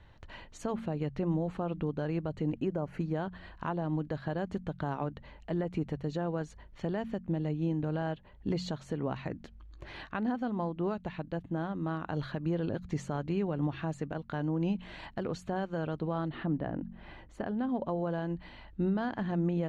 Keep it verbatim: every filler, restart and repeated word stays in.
سوف يتم فرض ضريبة إضافية على مدخرات التقاعد التي تتجاوز ثلاثة ملايين دولار للشخص الواحد. عن هذا الموضوع تحدثنا مع الخبير الاقتصادي والمحاسب القانوني الأستاذ رضوان حمدان. سألناه أولا ما أهمية